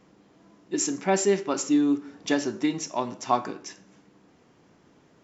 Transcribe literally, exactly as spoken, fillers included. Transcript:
It's impressive but still just a dint on the target.